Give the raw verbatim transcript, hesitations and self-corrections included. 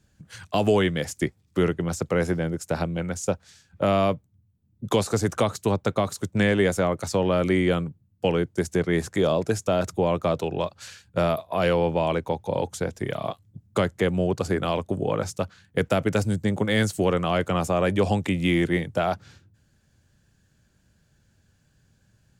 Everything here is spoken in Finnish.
avoimesti pyrkimässä presidentiksi tähän mennessä, äh, koska sitten kaksituhattakaksikymmentäneljä se alkaisi olla liian poliittisesti riskialtista, että kun alkaa tulla äh, Iowa-vaalikokoukset ja kaikkea muuta siinä alkuvuodesta. Että tämä pitäisi nyt niin kuin ensi vuoden aikana saada johonkin jiiriin tämä